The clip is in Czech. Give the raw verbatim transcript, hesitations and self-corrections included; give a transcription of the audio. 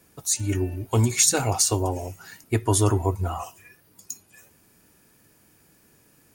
cílů, o nichž se hlasovalo, je pozoruhodná.